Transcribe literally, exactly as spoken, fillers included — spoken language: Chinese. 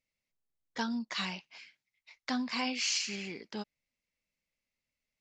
刚开刚开始，对。